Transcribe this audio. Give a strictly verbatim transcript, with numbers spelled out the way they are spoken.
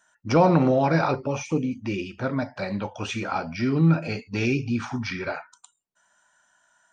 John muore al posto di Day, permettendo così a June e Day di fuggire.